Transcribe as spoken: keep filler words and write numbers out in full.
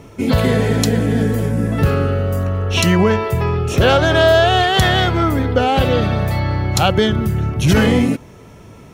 She went telling everybody I've been drinking.